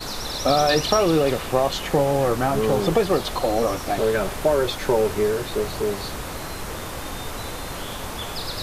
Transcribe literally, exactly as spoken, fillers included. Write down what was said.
Uh, it's probably like a frost troll or a mountain mm. troll, someplace where it's cold, I would think. So we got a forest troll here, so this is